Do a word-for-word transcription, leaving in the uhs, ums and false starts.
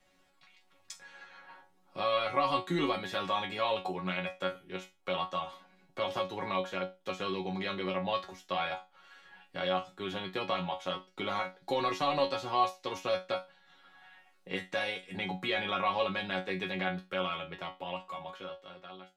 Rahan kylvämiseltä ainakin alkuun näin, että jos pelataan, pelataan turnauksia, tosiaan joutuu kuitenkin jonkin verran matkustaa ja, ja, ja kyllä se nyt jotain maksaa. Kyllähän Conor sanoo tässä haastattelussa, että, että ei niin kuin pienillä rahoilla mennä, että ei tietenkään nyt pelaajalle mitään palkkaa makseta tai tällaista.